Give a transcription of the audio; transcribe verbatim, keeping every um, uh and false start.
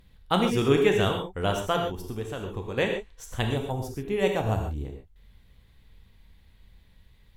আমি য'লৈকে যাওঁ ৰাস্তাত বস্তু বেচা লোকসকলে স্থানীয় সংস্কৃতিৰ এক আভাস দিয়ে।